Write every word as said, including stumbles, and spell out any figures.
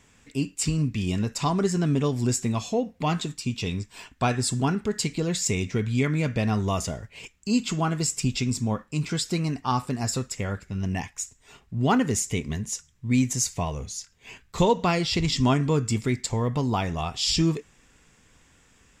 eighteen b, and the Talmud is in the middle of listing a whole bunch of teachings by this one particular sage, Rabbi Yirmiyah ben Elazar, each one of his teachings more interesting and often esoteric than the next. One of his statements reads as follows: Kol bayis shenishmoin bo divrei Torah b'layla shuv